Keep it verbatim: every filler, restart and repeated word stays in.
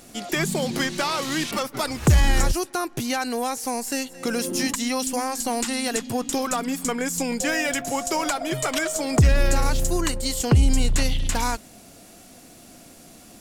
Ils sont pétards, eux ils peuvent pas nous taire. Rajoute un piano insensé, que le studio soit incendié. Y'a les poteaux, la mif, même les sondiers. Y'a les poteaux, la mif, même les sondiers. Garage full édition limitée. Tac.